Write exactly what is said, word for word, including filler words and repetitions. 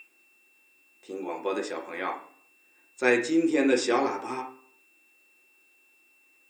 听广播的小朋友，在今天的小喇叭